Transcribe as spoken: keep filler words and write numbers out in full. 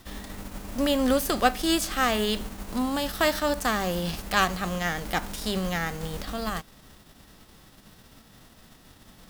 มินรู้สึกว่าพี่ชัยไม่ค่อยเข้าใจการทำงานกับทีมงานนี้เท่าไหร่